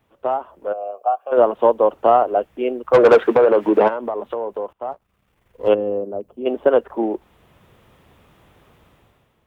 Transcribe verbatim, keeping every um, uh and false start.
qaar qaar la soo doortaa laakiin Congress-ka badan guud ahaan baa la soo doortaa laakiin sanadku